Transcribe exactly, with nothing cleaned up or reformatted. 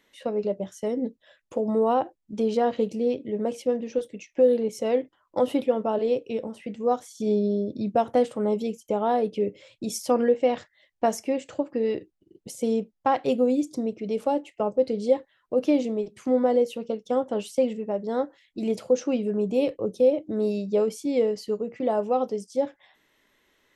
tu sois avec la personne. Pour moi, déjà régler le maximum de choses que tu peux régler seul, ensuite lui en parler et ensuite voir s'il partage ton avis, et cetera et qu'il se sent de le faire. Parce que je trouve que c'est pas égoïste, mais que des fois, tu peux un peu te dire, ok, je mets tout mon malaise sur quelqu'un, enfin, je sais que je vais pas bien, il est trop chaud, il veut m'aider, ok, mais il y a aussi euh, ce recul à avoir de se dire,